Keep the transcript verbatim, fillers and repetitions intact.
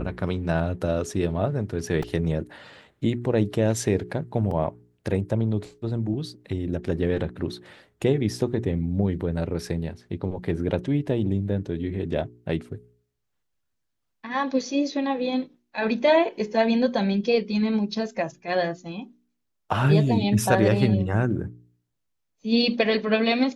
para caminatas y demás, entonces se ve genial. Y por ahí queda cerca, como a treinta minutos en bus, eh, la playa de Veracruz, que he visto que tiene muy buenas reseñas y como que es gratuita y linda, entonces yo dije, ya, ahí fue. Ah, pues sí, suena bien. Ahorita estaba viendo también que tiene muchas cascadas, ¿eh? Sería Ay, también estaría padre. genial. Sí, pero el problema es